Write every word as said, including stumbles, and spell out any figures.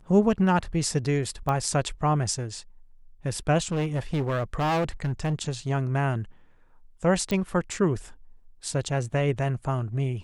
Who would not be seduced by such promises, especially if he were a proud, contentious young man, thirsting for truth, such as they then found me?